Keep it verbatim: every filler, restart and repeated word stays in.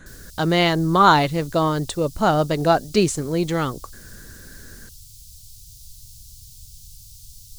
A man might have gone to a pub and got decently drunk.